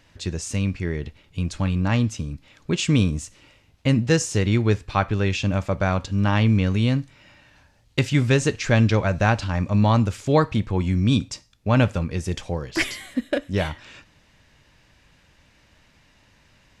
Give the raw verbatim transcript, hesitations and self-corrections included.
to the same period in twenty nineteen, which means in this city with population of about nine million, if you visit Quanzhou at that time, among the four people you meet, one of them is a tourist. Yeah.